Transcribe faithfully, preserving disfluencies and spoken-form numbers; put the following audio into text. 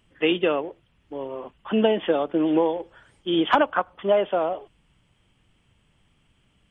레이저, 뭐 컨덴서 등 뭐 이 산업 각 분야에서